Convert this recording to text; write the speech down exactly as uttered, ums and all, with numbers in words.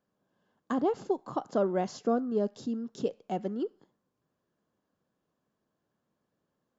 are there food courts or restaurant near Kim Keat Avenue